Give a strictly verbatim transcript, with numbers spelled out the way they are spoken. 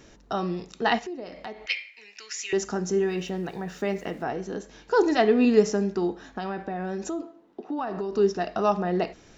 um like I feel that I take into serious consideration like my friends' advices, cause these I don't really listen to like my parents, so who I go to is like a lot of my lecturers